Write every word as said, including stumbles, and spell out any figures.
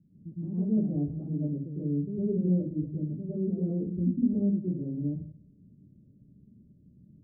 have our guests on that experience. Billy Joe Easton. Billy Joe, thank you so much for joining us.